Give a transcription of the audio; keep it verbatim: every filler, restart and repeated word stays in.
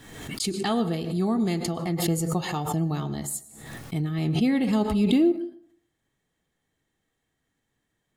to elevate your mental and physical health and wellness. And I am here to help you do